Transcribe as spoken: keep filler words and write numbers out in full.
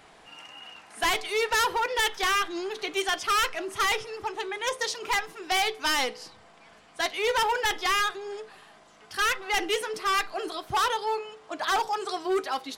Seit über hundert Jahren steht dieser Tag im Zeichen von feministischen Kämpfen weltweit. Seit über hundert Jahren tragen wir an diesem Tag unsere Forderungen und auch unsere Wut auf die